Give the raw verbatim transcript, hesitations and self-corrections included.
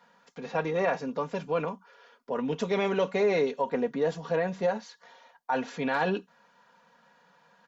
expresar ideas. Entonces, bueno, por mucho que me bloquee o que le pida sugerencias, al final